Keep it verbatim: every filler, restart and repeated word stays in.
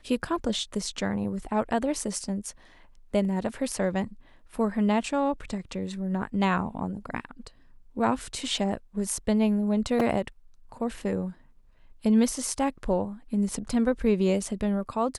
She accomplished this journey without other assistance than that of her servant, for her natural protectors were not now on the ground. Ralph Touchet was spending the winter at Corfu, and Missus Stackpole, in the September previous, had been recalled